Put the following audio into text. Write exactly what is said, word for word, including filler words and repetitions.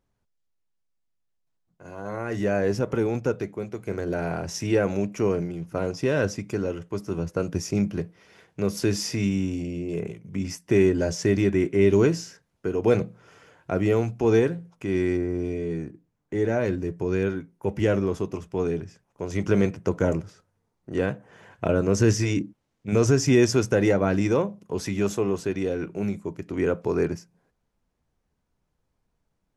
Ah, ya, esa pregunta te cuento que me la hacía mucho en mi infancia, así que la respuesta es bastante simple. No sé si eh, viste la serie de Héroes, pero bueno, había un poder que era el de poder copiar los otros poderes, con simplemente tocarlos, ¿ya? Ahora, no sé si, no sé si eso estaría válido o si yo solo sería el único que tuviera poderes.